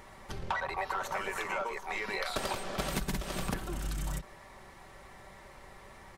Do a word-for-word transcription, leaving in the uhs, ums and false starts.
Perímetro establecido a diez mil pies.